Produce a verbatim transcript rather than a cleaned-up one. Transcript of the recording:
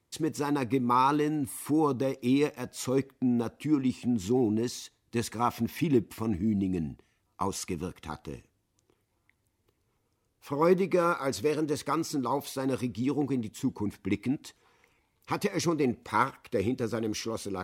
mit seiner Gemahlin vor der Ehe erzeugten natürlichen Sohnes des Grafen Philipp von Hüningen ausgewirkt hatte. Freudiger als während des ganzen Laufs seiner Regierung in die Zukunft blickend, hatte er schon den Park, der hinter seinem Schlosse